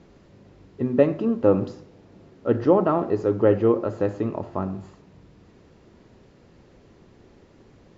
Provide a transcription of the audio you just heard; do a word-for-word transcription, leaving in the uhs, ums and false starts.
in banking terms a drawdown is a gradual accessing of funds